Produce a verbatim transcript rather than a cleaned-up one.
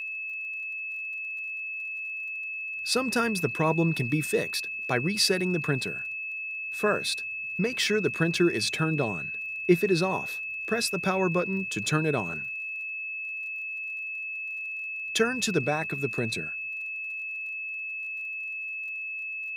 Sometimes the problem can be fixed by resetting the printer. First, make sure the printer is turned on. If it is off, press the power button to turn it on. Turn to the back of the printer.